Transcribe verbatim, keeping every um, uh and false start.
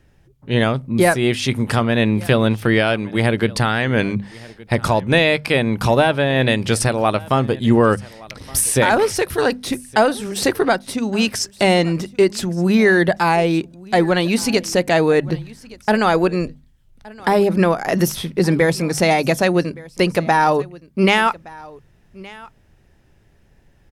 You know, yep. see if she can come in and fill in for you. And we had a good time and had called Nick and called Evan and just had a lot of fun. But you were sick. I was sick for like two. I was sick for about two weeks, and it's weird. I, I when I used to get sick, I would. I don't know. I wouldn't. I have no. This is embarrassing to say. I guess I wouldn't think about now.